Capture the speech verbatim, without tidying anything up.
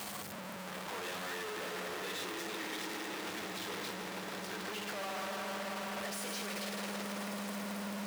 We got a situation